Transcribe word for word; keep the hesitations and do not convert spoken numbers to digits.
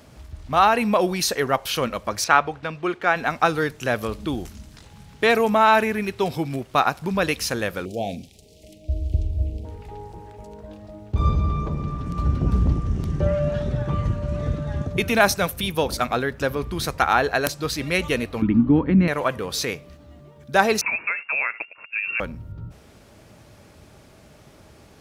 Maaaring mauwi sa eruption o pagsabog ng bulkan ang Alert Level two, pero maaari rin itong humupa at bumalik sa Level one. Itinaas ng PHIVOLCS ang Alert Level two sa Taal alas dos trenta nitong Linggo, Enero twelve, dahil sa